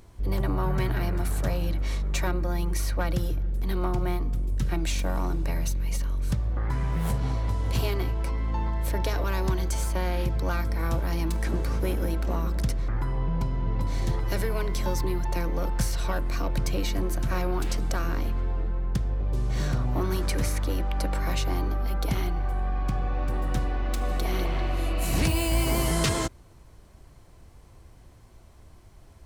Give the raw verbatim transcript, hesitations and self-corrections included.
And in a moment I am afraid, trembling, sweaty. In a moment, I'm sure I'll embarrass myself. Panic. Forget what I wanted to say. Blackout. I am completely blocked. Everyone kills me with their looks, heart palpitations. I want to die, only to escape depression again. Again. Feel